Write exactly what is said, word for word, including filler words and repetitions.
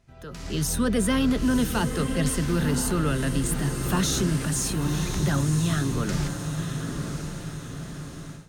Il suo design non è fatto per sedurre solo alla vista, fascino e passione da ogni angolo.